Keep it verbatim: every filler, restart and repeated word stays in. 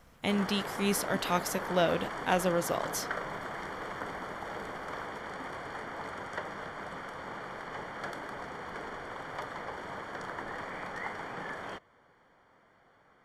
and decrease our toxic load as a result.